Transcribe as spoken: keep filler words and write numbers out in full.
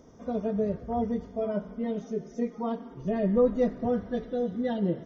To, żeby stworzyć po raz pierwszy przykład, że ludzie w Polsce chcą zmiany.